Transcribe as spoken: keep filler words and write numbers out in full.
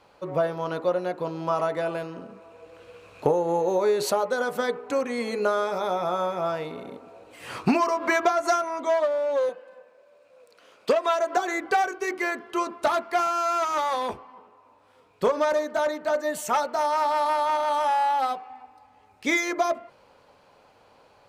ভাই মনে করেন এখন মারা গেলেন, কই সাদের ফ্যাক্টরি নাই। মুরব্বি বাজান গো, তোমার দাড়িটার দিকে একটু তাকাও। তোমার এই দাড়িটা যে সাদা, কি বাপ